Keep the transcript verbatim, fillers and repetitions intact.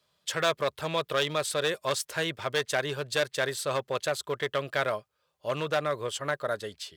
ଛଡ଼ା ପ୍ରଥମ ତ୍ରୈମାସରେ ଅସ୍ଥାୟୀ ଭାବେ ଚାରି ହଜାର ଚାରି ଶହ ପଚାଶ କୋଟି ଟଙ୍କାର ଅନୁଦାନ ଘୋଷଣା କରାଯାଇଛି ।